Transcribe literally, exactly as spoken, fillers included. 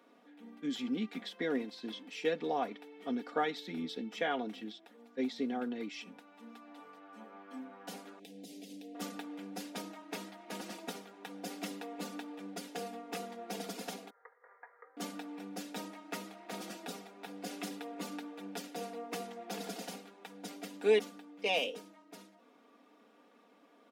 whose unique experiences shed light on the crises and challenges facing our nation. Good day.